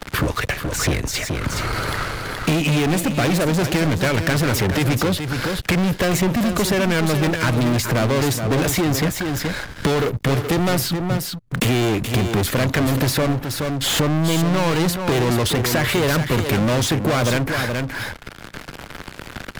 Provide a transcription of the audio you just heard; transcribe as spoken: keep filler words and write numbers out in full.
flojera, ciencia. Y, y en este país a veces quieren meter a la cárcel a científicos que ni tan científicos eran, eran más bien administradores de la ciencia por, por temas que, que pues francamente son, son menores, pero los exageran porque no se cuadran